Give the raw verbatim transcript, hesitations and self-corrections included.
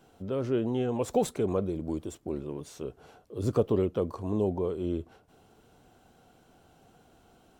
Даже не московская модель будет использоваться, за которую так много и